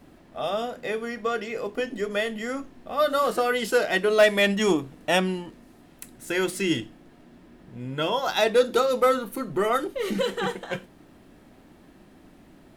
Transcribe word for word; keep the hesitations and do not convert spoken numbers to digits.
Uh, everybody open your menu. Oh no, sorry sir, I don't like menu. I'm salesy. No, I don't talk about food, bro.